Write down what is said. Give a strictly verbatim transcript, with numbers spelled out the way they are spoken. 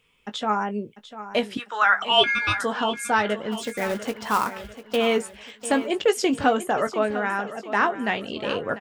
on if people are on the mental health side of Instagram and TikTok is some interesting posts that were going around about nine eight eight where